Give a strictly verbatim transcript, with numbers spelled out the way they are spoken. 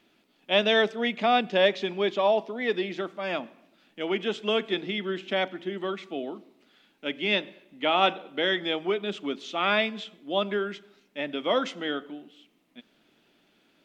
And there are three contexts in which all three of these are found. You know, we just looked in Hebrews chapter two, verse four. Again, God bearing them witness with signs, wonders, and diverse miracles.